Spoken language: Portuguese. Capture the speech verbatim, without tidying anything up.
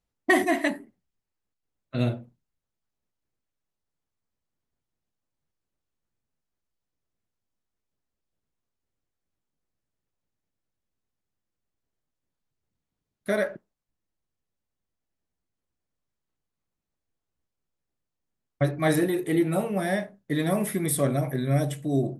Ah, cara, mas, mas ele, ele não é, ele não é um filme só, não. Ele não é tipo